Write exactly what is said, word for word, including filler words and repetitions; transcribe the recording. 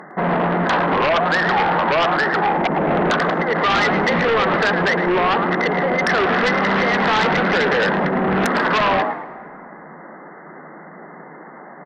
Lost visual. Lost visual. Be advised, visual on suspect lost. Continue code three to stand by for further. Control.